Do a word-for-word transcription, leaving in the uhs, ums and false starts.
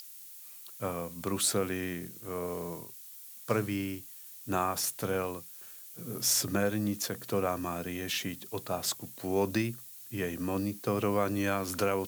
v Bruseli prvý nástrel smernice, ktorá má riešiť otázku pôdy, jej monitorovania, zdravotného